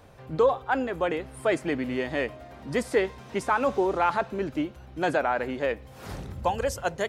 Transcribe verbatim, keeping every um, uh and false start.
दो अन्य बड़े फैसले भी लिए हैं, जिससे किसानों को राहत मिलती नजर आ रही है। कांग्रेस अध्यक्ष